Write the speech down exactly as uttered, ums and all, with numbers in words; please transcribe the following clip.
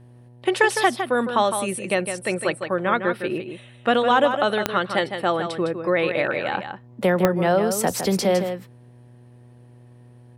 Pinterest had firm policies against things like pornography, but a lot of other content fell into a gray area. There were no substantive